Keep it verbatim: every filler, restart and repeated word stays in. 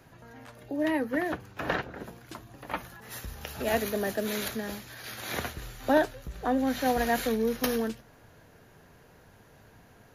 Ooh, that rip. Yeah, I did the makeup names now. But I'm gonna show what I got for Rouge twenty-one.